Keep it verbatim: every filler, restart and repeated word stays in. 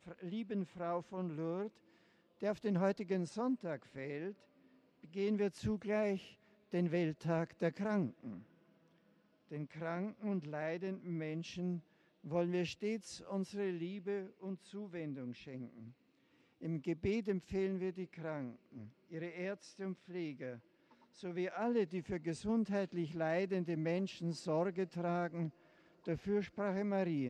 lieben Frau von Lourdes, der auf den heutigen Sonntag fällt, begehen wir zugleich den Welttag der Kranken. Den kranken und leidenden Menschen wollen wir stets unsere Liebe und Zuwendung schenken. Im Gebet empfehlen wir die Kranken, ihre Ärzte und Pfleger, sowie alle, die für gesundheitlich leidende Menschen Sorge tragen, der Fürsprache Mariens.